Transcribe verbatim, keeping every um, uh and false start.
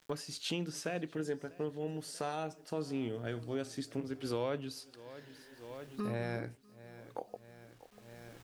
Tô assistindo série, por exemplo, é quando eu vou almoçar sozinho. Aí eu vou e assisto uns episódios. Uhum. É,